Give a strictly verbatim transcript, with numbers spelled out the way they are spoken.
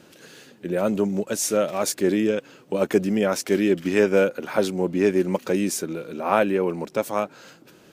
اللي عندهم مؤسسة عسكرية وأكاديمية عسكرية بهذا الحجم وبهذه المقاييس العالية والمرتفعة